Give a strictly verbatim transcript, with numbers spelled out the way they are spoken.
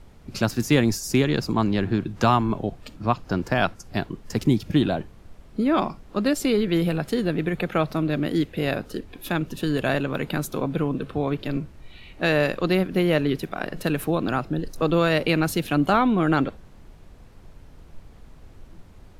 klassificeringsserie som anger hur damm- och vattentät en teknikpryl är. Ja, och det ser ju vi hela tiden. Vi brukar prata om det med I P typ femtiofyra eller vad det kan stå beroende på vilken... Eh, och det, det gäller ju typ telefoner och allt möjligt. Och då är ena siffran damm och den andra